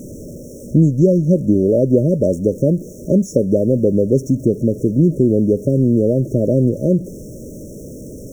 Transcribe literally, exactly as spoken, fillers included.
میدیای هەردوو وڵاتیەها باس دەکەن ئەم سەردانە بە مەبەستی تێکمەکردنی پەیوەندیەکانی نێوان کارانی ئەم